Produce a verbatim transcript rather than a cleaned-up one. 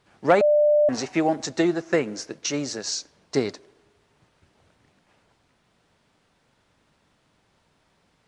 Raise your hands if you want to do the things that Jesus did.